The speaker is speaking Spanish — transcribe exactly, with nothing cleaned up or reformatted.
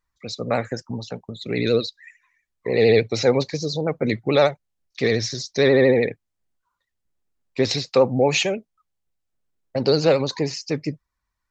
personajes, cómo están construidos. Eh, pues sabemos que esta es una película que es este que es stop motion, entonces sabemos que es este tipo